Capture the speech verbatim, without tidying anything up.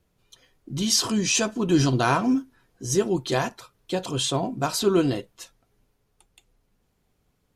dix rue Chapeau de Gendarme, zéro quatre, quatre cents Barcelonnette